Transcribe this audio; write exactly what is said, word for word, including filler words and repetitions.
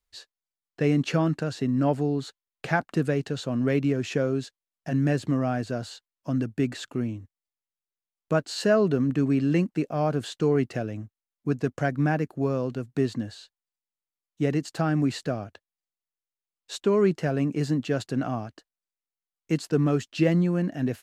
They enchant us in novels, captivate us on radio shows, and mesmerize us on the big screen. But seldom do we link the art of storytelling with the pragmatic world of business. Yet it's time we start. Storytelling isn't just an art. It's the most genuine and effective